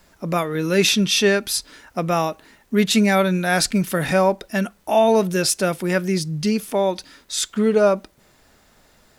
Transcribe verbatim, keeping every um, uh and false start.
about relationships, about reaching out and asking for help, and all of this stuff. We have these default screwed up